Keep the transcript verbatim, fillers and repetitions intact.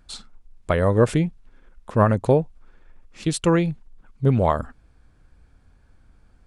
biography, chronicle, history, memoir.